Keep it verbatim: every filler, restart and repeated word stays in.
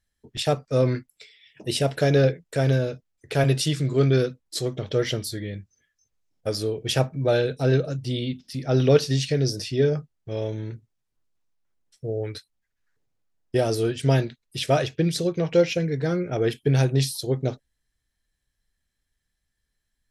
Ich habe ähm, ich hab keine, keine, keine tiefen Gründe, zurück nach Deutschland zu gehen. Also ich habe, weil alle die, die, alle Leute, die ich kenne, sind hier. Ähm, und ja, also ich meine, ich war, ich bin zurück nach Deutschland gegangen, aber ich bin halt nicht zurück nach